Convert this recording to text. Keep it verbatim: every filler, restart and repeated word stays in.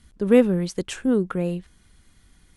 The river is the true grave.